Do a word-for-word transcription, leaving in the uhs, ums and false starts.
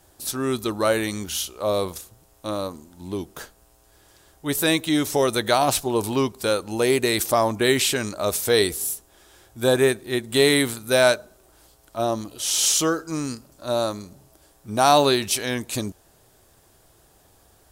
through the writings of uh, Luke. We thank you for the Gospel of Luke that laid a foundation of faith, that it, it gave that um, certain um, knowledge and con-